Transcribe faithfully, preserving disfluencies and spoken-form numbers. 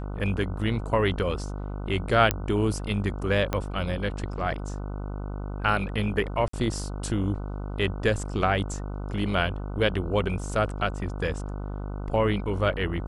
In the grim corridors, a guard dozed in the glare of an electric light. And in the office, too, a desk light glimmered where the warden sat at his desk, poring over a report.